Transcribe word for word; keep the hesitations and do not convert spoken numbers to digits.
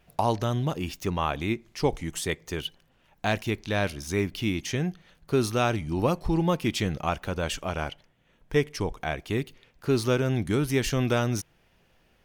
aldanma ihtimali çok yüksektir. Erkekler zevki için, kızlar yuva kurmak için arkadaş arar. Pek çok erkek, kızların gözyaşından